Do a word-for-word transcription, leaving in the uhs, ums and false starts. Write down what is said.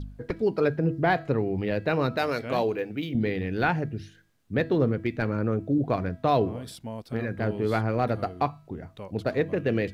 Te kuuntelette nyt Batroomia ja tämä on tämän okay. kauden viimeinen lähetys. Me tulemme pitämään noin kuukauden tauon. Nice, meidän täytyy vähän ladata akkuja, mutta ette te meistä